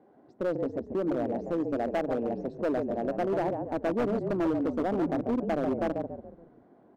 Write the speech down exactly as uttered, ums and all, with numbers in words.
tres de septiembre a las seis de la tarde en las escuelas de la localidad a talleres como los que se van a impartir para evitar